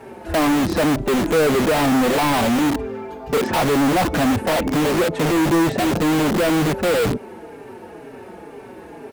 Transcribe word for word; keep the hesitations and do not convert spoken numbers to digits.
find something further down the line that's having a knock-on effect, and you've got to redo something you've done before.